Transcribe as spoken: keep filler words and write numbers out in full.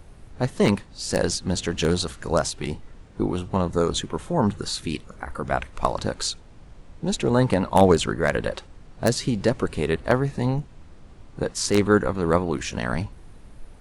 I think, says Mister Joseph Gillespie, who was one of those who performed this feat of acrobatic politics, Mister Lincoln always regretted it, as he deprecated everything that savored of the revolutionary.